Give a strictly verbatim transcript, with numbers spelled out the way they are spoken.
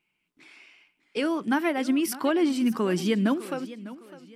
Eu, na verdade, a minha escolha de ginecologia não foi...